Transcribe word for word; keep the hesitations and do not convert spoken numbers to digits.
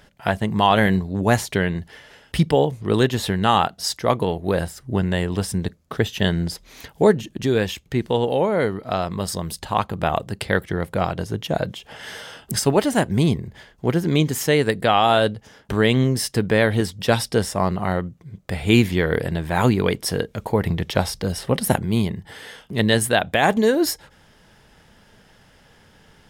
I think modern Western people, religious or not, struggle with when they listen to Christians or J- Jewish people or uh, Muslims talk about the character of God as a judge. So what does that mean? What does it mean to say that God brings to bear his justice on our behavior and evaluates it according to justice? What does that mean? And is that bad news?